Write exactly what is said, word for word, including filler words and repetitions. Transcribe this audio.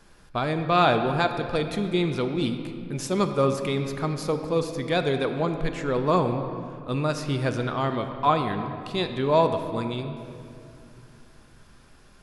By and by, we'll have to play two games a week, and some of those games come so close together that one pitcher alone, unless he has an arm of iron, can't do all the flinging.